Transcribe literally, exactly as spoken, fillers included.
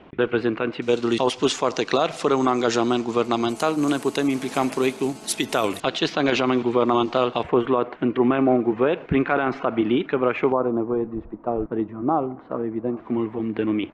Reprezentanții Berdului au spus foarte clar, fără un angajament guvernamental nu ne putem implica în proiectul spitalului. Acest angajament guvernamental a fost luat într-un memo în guvern, prin care am stabilit că Brașov are nevoie de un spital regional sau evident cum îl vom denumi.